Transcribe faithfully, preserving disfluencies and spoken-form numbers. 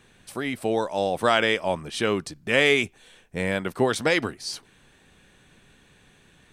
Free for All Friday on the show today. And, of course, Mabry's.